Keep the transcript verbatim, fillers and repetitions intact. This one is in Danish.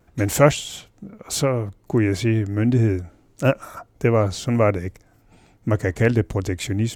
Men først, så kunne jeg sige myndighed. Ah, det var, sådan var det ikke. Man kan kalde det protektionisme.